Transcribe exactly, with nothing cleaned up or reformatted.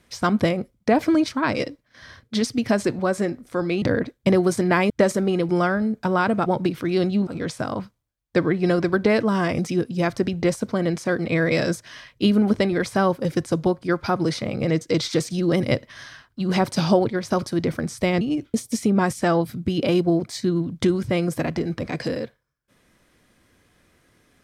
something, definitely try it. Just because it wasn't for me and it was nice doesn't mean it learned a lot about won't be for you and you yourself. There were, you know, there were deadlines. You you have to be disciplined in certain areas, even within yourself. If it's a book you're publishing and it's it's just you in it, you have to hold yourself to a different standard. I used to see myself be able to do things that I didn't think I could.